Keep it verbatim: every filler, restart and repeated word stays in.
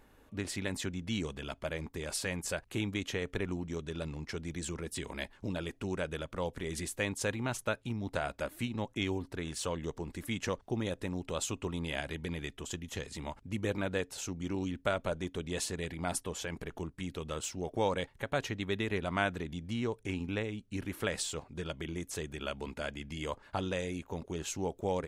del silenzio di Dio, dell'apparente assenza, che invece è preludio dell'annuncio di risurrezione, una lettura della propria esistenza rimasta immutata fino e oltre il soglio pontificio, come ha tenuto a sottolineare Benedetto sedicesimo. Di Bernadette Soubirous il Papa ha detto di essere rimasto sempre colpito dal suo cuore, capace di vedere la Madre di Dio e in lei il riflesso della bellezza e della bontà di Dio. A lei, con quel suo cuore